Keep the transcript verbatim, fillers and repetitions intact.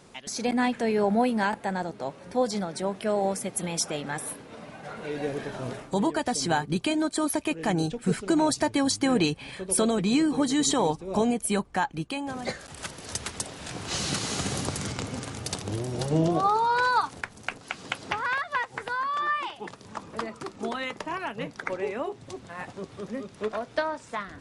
知れないという思いがあったなどと当時の状況を説明しています。小保方氏は利権の調査結果に不服申し立てをしており、その理由補充書を今月よっか利権側に。おお、ばあばすごい。燃えたらね、これよ。はい、お父さん。